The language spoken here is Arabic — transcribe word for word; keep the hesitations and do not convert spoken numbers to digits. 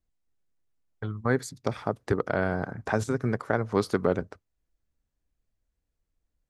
الفايبس بتاعها بتبقى تحسسك انك فعلا في وسط البلد.